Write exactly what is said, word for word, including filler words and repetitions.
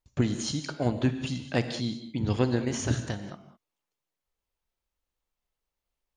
politiques ont depuis acquis une renommée certaine.